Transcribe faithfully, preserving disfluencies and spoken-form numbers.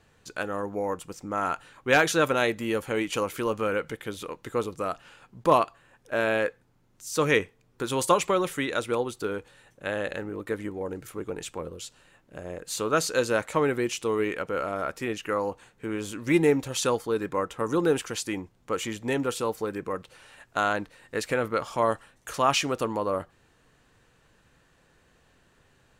in our wards with Matt. We actually have an idea of how each other feel about it because of, because of that. But, uh, so hey, but so we'll start spoiler free as we always do, uh, and we will give you a warning before we go into spoilers. Uh, so this is a coming-of-age story about a, a teenage girl who has renamed herself Ladybird. Her real name's Christine, but she's named herself Ladybird, and it's kind of about her clashing with her mother.